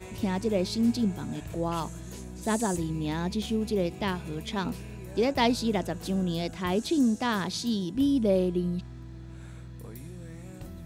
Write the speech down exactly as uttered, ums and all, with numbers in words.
听这个新进榜的歌哦，三十二年这首这个大合唱，在咧台视六十周年的台庆大戏美丽人。